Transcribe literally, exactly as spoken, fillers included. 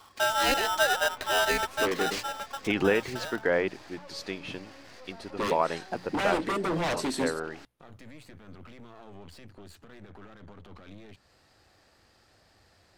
He led his brigade with distinction into the fighting at the Battle of Monterrey. Activiștii pentru climă au vopsit cu spray de culoare portocalie.